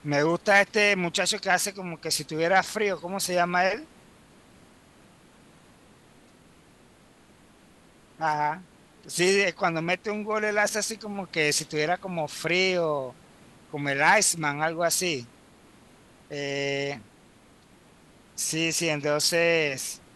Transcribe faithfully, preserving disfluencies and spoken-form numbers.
Me gusta este muchacho que hace como que si tuviera frío. ¿Cómo se llama él? Ajá. Sí, de- cuando mete un gol él hace así como que si tuviera como frío, como el Iceman, algo así. Eh, sí, sí, entonces.